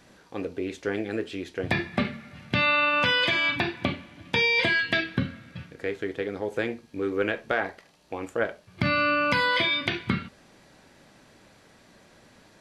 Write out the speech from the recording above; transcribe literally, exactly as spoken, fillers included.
on the B string and the G string. Okay, so you're taking the whole thing, moving it back one fret.